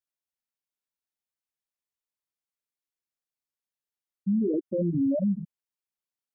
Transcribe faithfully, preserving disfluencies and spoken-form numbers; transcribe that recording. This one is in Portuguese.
Sim, eu tô